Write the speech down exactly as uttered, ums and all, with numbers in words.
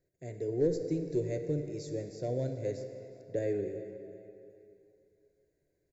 And the worst thing to happen is when someone has diarrhea.